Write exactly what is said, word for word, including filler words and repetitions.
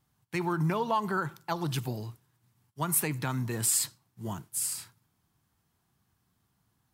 They were no longer eligible once they've done this once.